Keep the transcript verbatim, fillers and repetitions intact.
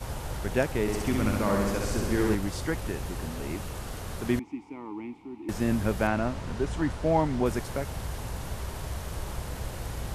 For decades, Cuban authorities have severely restricted who can leave. The B B C's Sarah Rainsford is in Havana. This reform was expected.